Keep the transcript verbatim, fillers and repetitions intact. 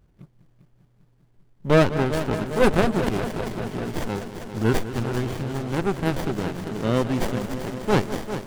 But there's the fourth implication, which is that this generation will never pass away. All these things take place.